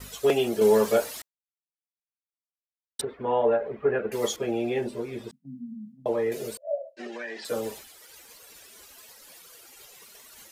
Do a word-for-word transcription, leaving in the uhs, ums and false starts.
swinging door, but so small that we couldn't have the door swinging in, so we used the hallway. It was in the way, so